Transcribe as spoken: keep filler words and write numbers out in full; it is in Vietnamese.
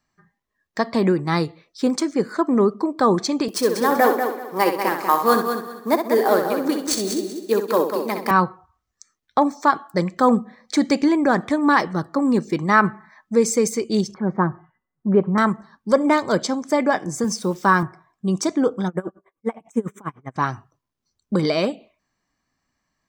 Các thay đổi này khiến cho việc khớp nối cung cầu trên thị trường lao động ngày càng khó hơn, nhất là ở những vị trí yêu cầu kỹ năng cao. Ông Phạm Tấn Công, Chủ tịch Liên đoàn Thương mại và Công nghiệp Việt Nam vê xê xê i cho rằng Việt Nam vẫn đang ở trong giai đoạn dân số vàng, nhưng chất lượng lao động lại chưa phải là vàng. Bởi lẽ,